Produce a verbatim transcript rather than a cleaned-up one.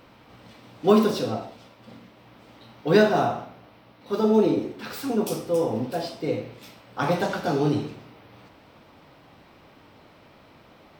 もう一つは、親が子供にたくさんのことを満たしてあげた方のに、